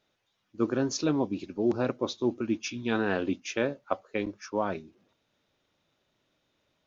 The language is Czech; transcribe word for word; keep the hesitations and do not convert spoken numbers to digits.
Do grandslamových dvouher postoupili Číňané Li Če a Pcheng Šuaj.